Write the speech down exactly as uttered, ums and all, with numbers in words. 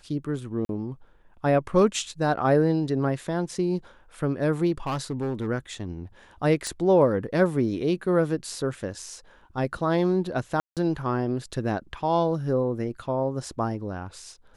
shopkeeper's room, I approached that island in my fancy from every possible direction. I explored every acre of its surface. I climbed a thousand times to that tall hill they call the Spyglass.